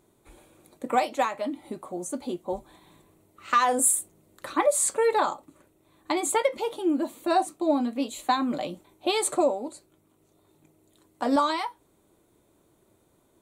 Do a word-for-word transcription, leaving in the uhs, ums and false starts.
The great dragon, who calls the people, has kind of screwed up. And instead of picking the firstborn of each family, he has called a liar,